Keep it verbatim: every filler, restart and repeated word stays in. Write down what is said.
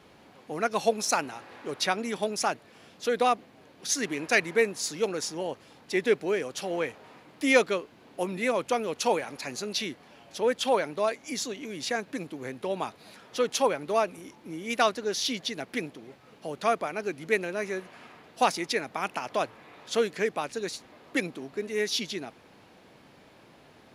哦，那个风扇啊，有强力风扇，所以它柿饼在里面使用的时候绝对不会有臭味。第二个，我们里面有装有臭氧产生器。所谓臭氧的话，意思因为现在病毒很多嘛，所以臭氧的话，你你遇到这个细菌啊、病毒，哦，它会把那个里面的那些化学键啊把它打断，所以可以把这个病毒跟这些细菌啊